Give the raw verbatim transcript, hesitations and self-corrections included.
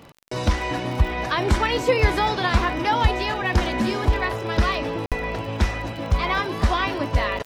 I'm twenty-two years old and I have no idea what I'm going to do with the rest of my life. And I'm fine with that.